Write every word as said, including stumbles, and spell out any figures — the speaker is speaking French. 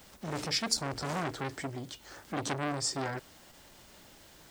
Les clochettes sont notamment les toilettes publiques, les cabines d'essayage.